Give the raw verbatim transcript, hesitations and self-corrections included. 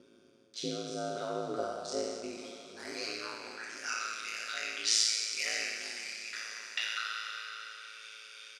Kiroza kawunga zeru bbiri naye n'okubiri akaveera kayolese era yonna n'eyita mu ttaka.